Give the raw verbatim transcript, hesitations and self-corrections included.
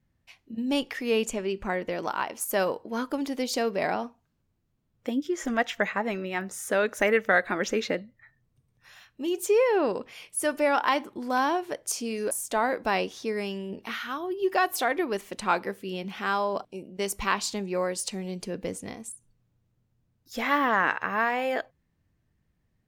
make creativity part of their lives. So welcome to the show, Beryl. Thank you so much for having me. I'm so excited for our conversation. Me too. So Beryl, I'd love to start by hearing how you got started with photography and how this passion of yours turned into a business. Yeah, I